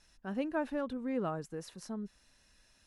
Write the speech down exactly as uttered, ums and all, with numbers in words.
I think I failed to realize this for some